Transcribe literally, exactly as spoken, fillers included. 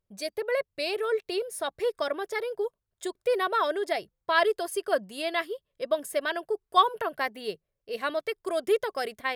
ଯେତେବେଳେ pay-roll team ସଫେଇ କର୍ମଚାରୀଙ୍କୁ ଚୁକ୍ତିନାମା ଅନୁଯାୟୀ ପାରିତୋଷିକ ଦିଏ ନାହିଁ ଏବଂ ସେମାନଙ୍କୁ କମ୍ ଟଙ୍କା ଦିଏ, ଏହା ମୋତେ କ୍ରୋଧିତ କରିଥାଏ।